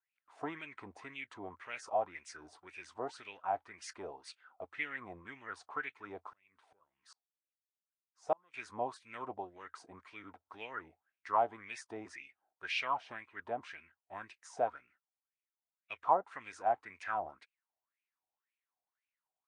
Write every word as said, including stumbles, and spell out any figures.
Freeman continued to impress audiences with his versatile acting skills, appearing in numerous critically acclaimed films. Some of his most notable works include Glory, Driving Miss Daisy, The Shawshank Redemption, and Seven. Apart from his acting talent,